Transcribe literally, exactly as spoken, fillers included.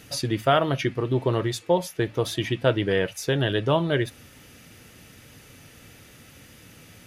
Le classi di farmaci producono risposte e tossicità diverse nelle donne rispetto